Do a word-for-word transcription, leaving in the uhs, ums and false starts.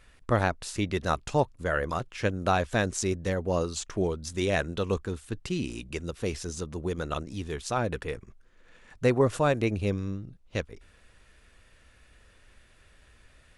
Perhaps he did not talk very much, and I fancied there was, towards the end, a look of fatigue in the faces of the women on either side of him. They were finding him heavy.